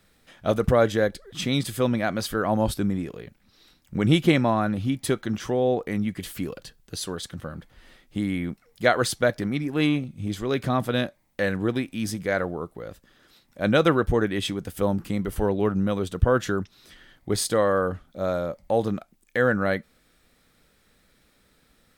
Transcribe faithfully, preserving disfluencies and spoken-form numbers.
of the project changed the filming atmosphere almost immediately. When he came on, he took control and you could feel it, the source confirmed. He got respect immediately. He's really confident and really easy guy to work with. Another reported issue with the film came before Lord and Miller's departure, with star uh, Alden Ehrenreich